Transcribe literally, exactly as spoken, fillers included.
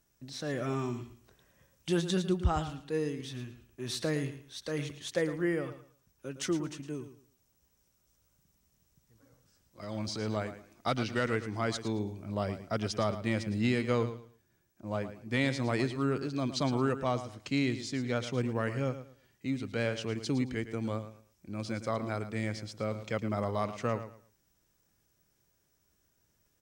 to say, um, just just do positive things and, and stay stay stay real, uh, true what you do. Like I want to say, like I just graduated from high school and like I just started dancing a year ago, and like dancing like it's real, it's something real positive for kids. You see, we got Shorty right here. He was a bad Shorty too. We picked him up, you know what I'm saying, taught him how to dance and stuff, kept him out of a lot of trouble.